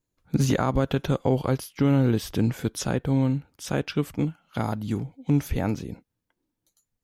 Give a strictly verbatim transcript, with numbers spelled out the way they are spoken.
Sie arbeitete auch als Journalistin für Zeitungen, Zeitschriften, Radio und Fernsehen.